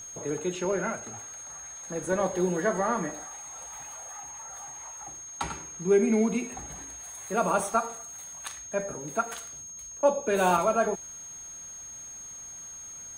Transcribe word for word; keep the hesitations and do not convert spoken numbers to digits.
perché ci vuole un attimo. Mezzanotte uno c'ha fame, due minuti e la pasta è pronta. Oppela, guarda come...